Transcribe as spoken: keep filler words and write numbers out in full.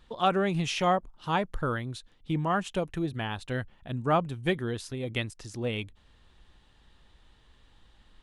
Uttering his sharp, high purrings, he marched up to his master and rubbed vigorously against his leg.